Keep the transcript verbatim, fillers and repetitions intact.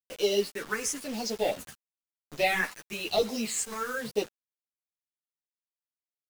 is that racism has evolved. That the ugly slurs that